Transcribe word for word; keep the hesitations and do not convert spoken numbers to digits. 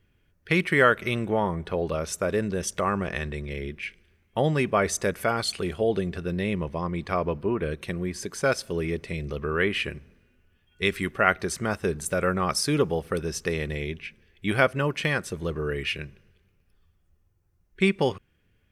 Patriarch Yin Guang told us that in this Dharma ending age, only by steadfastly holding to the name of Amitabha Buddha can we successfully attain liberation. If you practice methods that are not suitable for this day and age, you have no chance of liberation. People